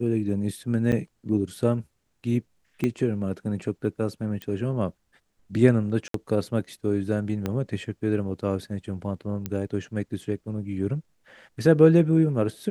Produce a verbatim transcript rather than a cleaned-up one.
Böyle gidiyorum. Üstüme ne bulursam giyip geçiyorum artık. Hani çok da kasmamaya çalışıyorum ama bir yanımda çok kasmak işte, o yüzden bilmiyorum ama teşekkür ederim o tavsiyen için. Pantolonum gayet hoşuma gitti, sürekli onu giyiyorum. Mesela böyle bir uyum var.